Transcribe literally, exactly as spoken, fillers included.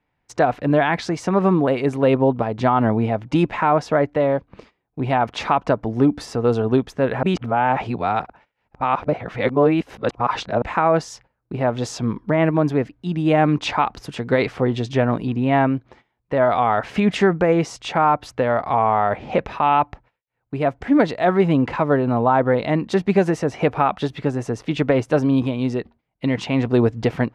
stuff. And they're actually, some of them is labeled by genre. We have deep house right there. We have chopped up loops. So those are loops that have house. We have just some random ones. We have E D M chops, which are great for you, just general E D M. There are future-based chops. There are hip-hop. We have pretty much everything covered in the library. And just because it says hip-hop, just because it says future-based, doesn't mean you can't use it interchangeably with different